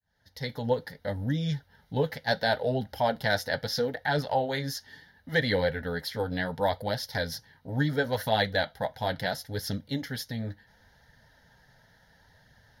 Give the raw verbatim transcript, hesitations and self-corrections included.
take a look, a re-look at that old podcast episode. As always, video editor extraordinaire Brock West has revivified that pro- podcast with some interesting